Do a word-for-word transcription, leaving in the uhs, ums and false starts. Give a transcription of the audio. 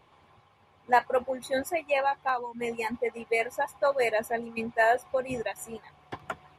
La propulsión se lleva a cabo mediante diversas toberas alimentadas por hidracina.